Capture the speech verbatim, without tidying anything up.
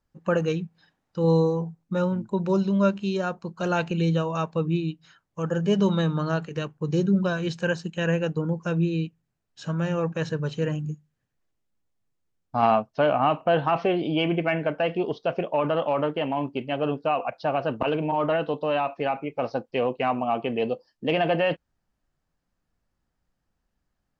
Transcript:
पड़ गई तो मैं उनको बोल दूंगा कि आप कल आके ले जाओ, आप अभी ऑर्डर दे दो, मैं मंगा के दे- आपको दे दूंगा। इस तरह से क्या रहेगा, दोनों का भी समय और पैसे बचे रहेंगे। हाँ सर, हाँ पर हाँ फिर ये भी डिपेंड करता है कि उसका फिर ऑर्डर ऑर्डर के अमाउंट कितने, अगर उसका अच्छा खासा बल्क में ऑर्डर है तो तो आप फिर आप ये कर सकते हो कि आप मंगा के दे दो। लेकिन अगर जैसे